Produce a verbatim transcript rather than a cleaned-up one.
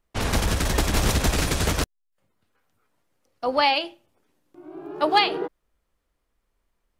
Away! Away!